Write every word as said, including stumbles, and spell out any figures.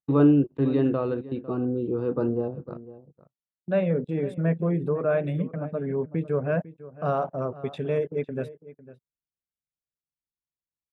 One trillion dollar की economy जो है बन जाएगा। नहीं जी, इसमें कोई दो राय नहीं कि मतलब यूपी जो है अ अ, पिछले एक दस